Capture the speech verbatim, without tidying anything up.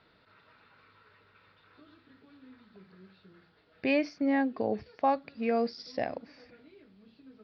песня go fuck yourself